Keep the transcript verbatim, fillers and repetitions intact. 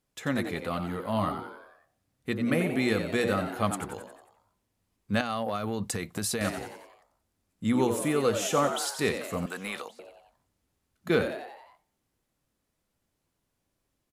tourniquet on your arm. It may be a bit uncomfortable. Now I will take the sample. You will feel a sharp stick from the needle. Good.